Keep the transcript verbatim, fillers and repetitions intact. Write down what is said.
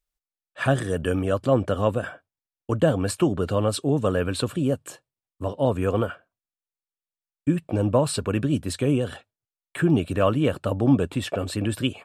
Herredømme i Atlanterhavet, og dermed Storbritannias overlevelse og frihet, var avgjørende. Uten en base på de britiske øyer kunne ikke de allierte ha bombet Tysklands industri.